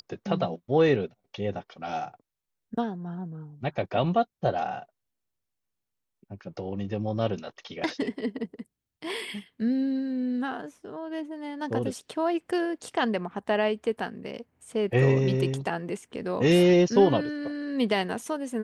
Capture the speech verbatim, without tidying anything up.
ってただ覚えるだけだから、まあまあまあ。なんか頑張ったら、なんかどうにでもなるなって気がして。うーん、まあそうですね。なんかそうです。私、教育機関でも働いてたんで、生徒を見てきえたんですけけど、ー、えー、うそうなんですか。ーん、みたいな、そうですね。